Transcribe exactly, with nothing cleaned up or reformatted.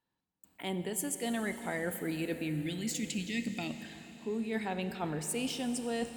And this is going to require for you to be really strategic about who you're having conversations with,